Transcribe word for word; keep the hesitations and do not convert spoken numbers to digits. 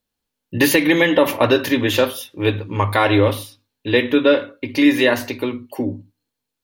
Disagreement of other three bishops with Makarios led to the ecclesiastical coup.